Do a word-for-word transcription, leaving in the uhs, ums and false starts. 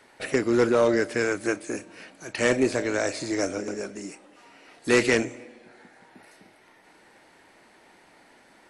के गुजर जाओगे ठहर नहीं सकता, ऐसी जगह हो जाती है। लेकिन